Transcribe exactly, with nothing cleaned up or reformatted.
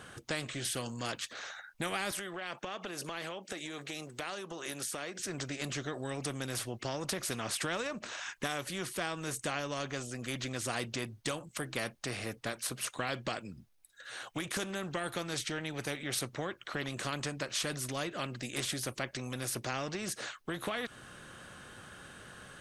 Thank you so much. Now, as we wrap up, it is my hope that you have gained valuable insights into the intricate world of municipal politics in Australia. Now, if you found this dialogue as engaging as I did, don't forget to hit that subscribe button. We couldn't embark on this journey without your support. Creating content that sheds light onto the issues affecting municipalities requires